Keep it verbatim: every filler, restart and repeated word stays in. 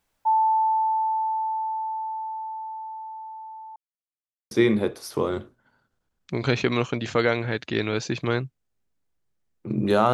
Sehen hättest wollen. Dann kann ich immer noch in die Vergangenheit gehen, weißt du, ich mein. Ja,